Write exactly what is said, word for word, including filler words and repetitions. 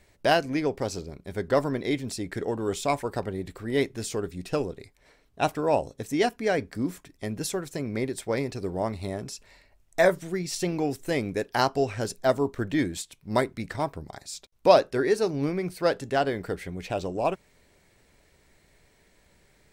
Bad legal precedent if a government agency could order a software company to create this sort of utility. After all, if the F B I goofed and this sort of thing made its way into the wrong hands, every single thing that Apple has ever produced might be compromised. But there is a looming threat to data encryption which has a lot of